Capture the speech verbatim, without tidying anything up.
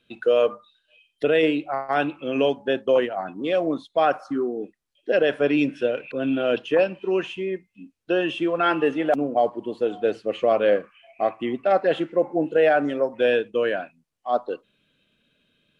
adică trei ani în loc de doi ani. E un spațiu de referință în centru și și un an de zile nu au putut să-și desfășoare activitatea și propun trei ani în loc de doi ani. Atât.